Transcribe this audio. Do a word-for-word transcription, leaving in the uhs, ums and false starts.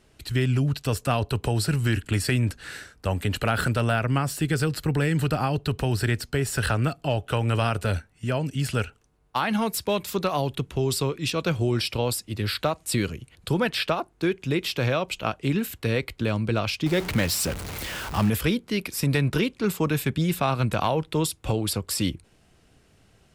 wie laut das die Autoposer wirklich sind. Dank entsprechender Lärmmessungen soll das Problem der Autoposer jetzt besser angegangen werden. Jan Isler. Ein Hotspot der Autoposer ist an der Hohlstrasse in der Stadt Zürich. Darum hat die Stadt dort letzten Herbst an elf Tagen die Lärmbelastungen gemessen. Am Freitag sind ein Drittel der vorbeifahrenden Autos Poser gewesen.